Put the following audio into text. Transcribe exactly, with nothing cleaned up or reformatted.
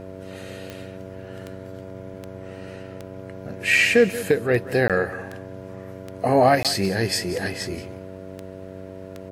It should fit right there. Oh, I see, I see, I see.